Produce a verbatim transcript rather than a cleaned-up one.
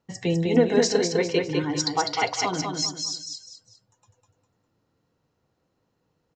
has been universally recognized by taxonomists.